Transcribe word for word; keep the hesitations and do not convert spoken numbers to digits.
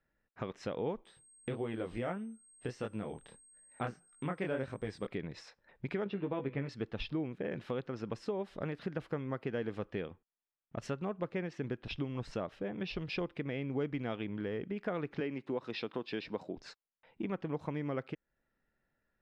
הרצאות, אירועי לוויין וסדנאות. אז מה כדאי לחפש בכנס? מכיוון שמדובר בכנס בתשלום, ונפרט על זה בסוף, אני אתחיל דווקא ממה כדאי לוותר. הסדנאות בכנס הן בתשלום נוסף, והן משמשות כמעין וובינרים, בעיקר לכלי ניתוח רשתות שיש בחוץ. אם אתם לוחמים על הכנס,